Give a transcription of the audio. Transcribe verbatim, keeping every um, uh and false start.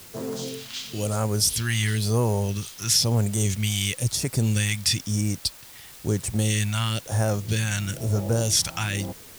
When I was three years old, someone gave me a chicken leg to eat, which may not have been the best I